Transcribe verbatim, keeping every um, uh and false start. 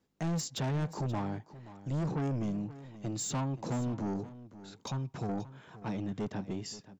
S. Jayakumar, Lee Hui Min, and Song Konpo are in the database.